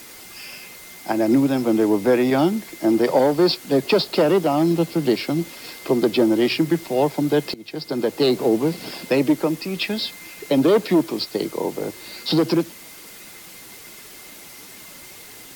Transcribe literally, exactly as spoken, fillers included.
And I knew them when they were very young, and they always, they just carried on the tradition from the generation before, from their teachers, then they take over, they become teachers, and their pupils take over. So the